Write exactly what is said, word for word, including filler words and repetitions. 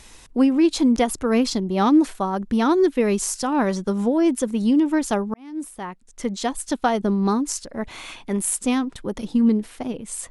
We reach in desperation beyond the fog, beyond the very stars. The voids of the universe are ransacked to justify the monster and stamped with a human face.